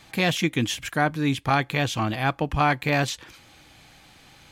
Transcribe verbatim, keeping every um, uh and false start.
You can subscribe to these podcasts on Apple Podcasts,